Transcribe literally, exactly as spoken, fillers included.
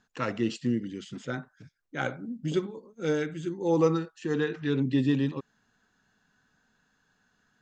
Ta geçtiğimi biliyorsun sen. Ya bizim, eee, bizim oğlanı şöyle diyorum geceleyin